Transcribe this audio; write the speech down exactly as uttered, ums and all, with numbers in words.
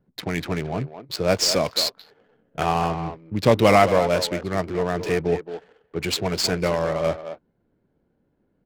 twenty twenty-one. So that sucks. Um, we talked about Ivar last week. We don't have to go around table, but just want to send our uh,